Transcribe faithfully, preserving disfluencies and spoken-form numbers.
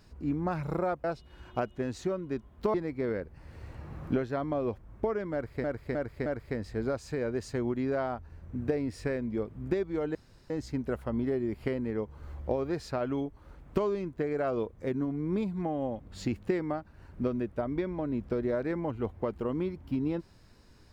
y más rápidas atención de todo lo que tiene que ver los llamados por emergencia, emergencia, ya sea de seguridad, de incendio, de violencia intrafamiliar y de género o de salud, todo integrado en un mismo sistema donde también monitorearemos los cuatro mil quinientos